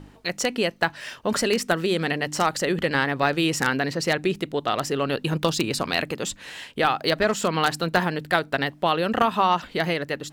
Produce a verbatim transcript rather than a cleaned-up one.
Et sekin, että onko se listan viimeinen, että saako se yhden äänen vai viisi ääntä, niin se siellä Pihtiputaalla silloin on ihan tosi iso merkitys. Ja, ja perussuomalaiset on tähän nyt käyttäneet paljon rahaa, ja heillä tietysti